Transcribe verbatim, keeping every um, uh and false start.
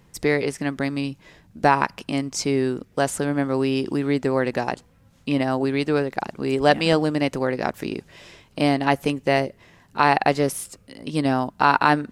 Spirit is going to bring me back into, Leslie, remember, we, we read the Word of God. You know, we read the Word of God. We let yeah. me illuminate the Word of God for you. And I think that I, I just, you know, I, I'm